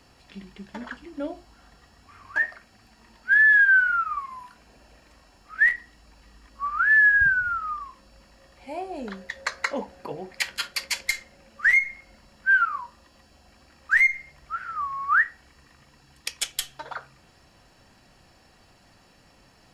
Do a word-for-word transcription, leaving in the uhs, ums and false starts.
No. Hey. Oh, go.